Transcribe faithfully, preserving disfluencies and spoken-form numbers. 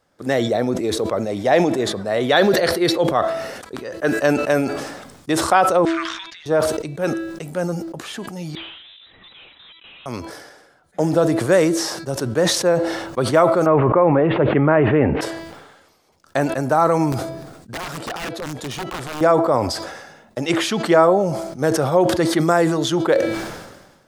Nee, jij moet eerst ophangen. Nee, jij moet eerst op. Nee, jij moet echt eerst ophangen. En, en, en dit gaat over... Die zegt, ik ben, ik ben op zoek naar je... Omdat ik weet dat het beste wat jou kan overkomen is dat je mij vindt. En, en daarom daag ik je uit om te zoeken van jouw kant. En ik zoek jou met de hoop dat je mij wil zoeken.